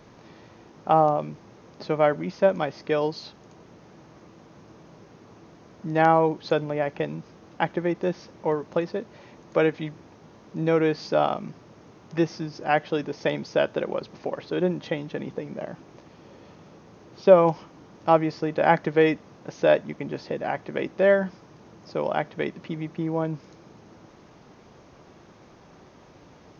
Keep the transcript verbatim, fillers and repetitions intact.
Um, so if I reset my skills, now suddenly I can activate this or replace it. But if you notice, um, this is actually the same set that it was before, so it didn't change anything there. So obviously to activate a set, you can just hit activate there. So we'll activate the PvP one.